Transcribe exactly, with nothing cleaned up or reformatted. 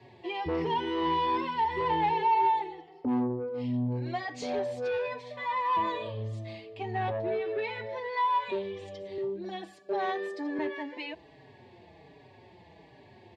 You could majesty of face cannot be replaced. My spots, don't let them be